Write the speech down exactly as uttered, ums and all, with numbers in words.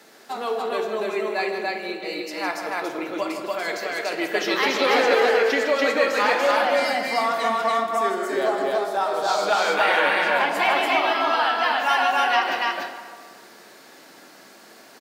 There's no, there's no way that that can be a task because when he busts the fire exit, it's got to be official. She's going she's going like this. I will impromptu. Yeah, yeah.